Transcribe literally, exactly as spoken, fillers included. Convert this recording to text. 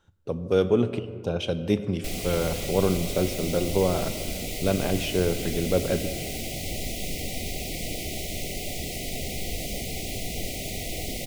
طب بقول لك إيه، انت شدتني في حوار المسلسل ده اللي هو لن اعيش في جلباب ابي.